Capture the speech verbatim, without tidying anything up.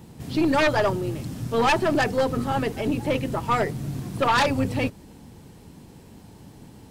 She knows I don't mean it. But a lot of times I blow up in comments and he take it to heart. So I would take